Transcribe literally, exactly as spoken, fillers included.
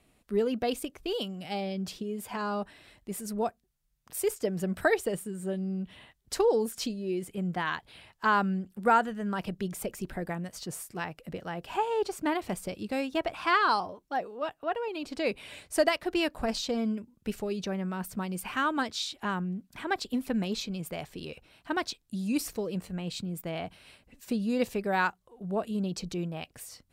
really basic thing, and here's how this is what systems and processes and tools to use in that, um, rather than like a big sexy program that's just like a bit like, hey, just manifest it. You go, yeah, but how? Like, what what do I need to do? So that could be a question before you join a mastermind, is how much um, how much information is there for you? How much useful information is there for you to figure out what you need to do next?